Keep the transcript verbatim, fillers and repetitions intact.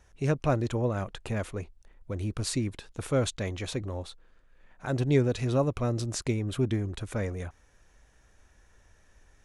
He had planned it all out carefully when he perceived the first danger signals, and knew that his other plans and schemes were doomed to failure.